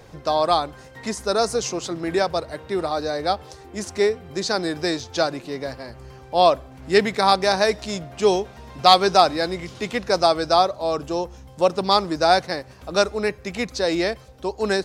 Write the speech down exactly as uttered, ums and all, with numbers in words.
दौरान किस तरह से सोशल मीडिया पर एक्टिव रहा जाएगा, इसके दिशा निर्देश जारी किए गए हैं। और यह भी कहा गया है कि जो दावेदार यानी कि टिकट का दावेदार और जो वर्तमान विधायक हैं, अगर उन्हें टिकट चाहिए तो उन्हें